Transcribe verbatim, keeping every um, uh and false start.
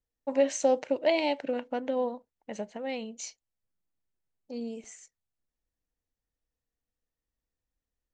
Conversou pro. É, pro Equador. Exatamente. Isso.